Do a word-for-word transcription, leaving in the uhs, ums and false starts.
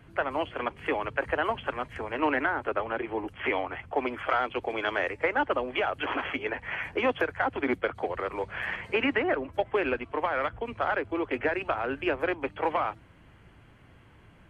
la nostra nazione, perché la nostra nazione non è nata da una rivoluzione come in Francia o come in America, è nata da un viaggio alla fine, e io ho cercato di ripercorrerlo, e l'idea era un po' quella di provare a raccontare quello che Garibaldi avrebbe trovato